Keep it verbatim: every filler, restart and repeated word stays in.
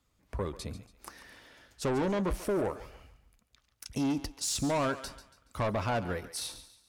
protein. So rule number four, eat smart carbohydrates.